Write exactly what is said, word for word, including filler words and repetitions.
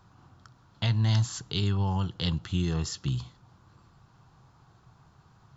N S, AWOL and P O S B.